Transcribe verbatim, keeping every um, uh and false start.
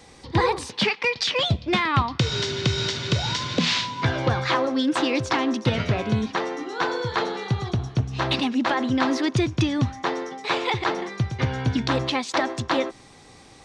Let's trick or treat now! Well, Halloween's here, it's time to get ready. And everybody knows what to do. You get dressed up to get